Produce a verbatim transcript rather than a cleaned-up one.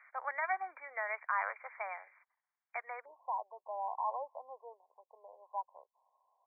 But whenever they do notice Irish affairs, it may be said that they are always in agreement with the native records.